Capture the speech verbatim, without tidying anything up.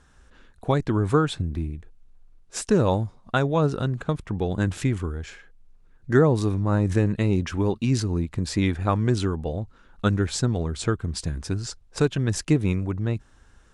Quite the reverse indeed. Still, I was uncomfortable and feverish. Girls of my then age will easily conceive how miserable, under similar circumstances, such a misgiving would make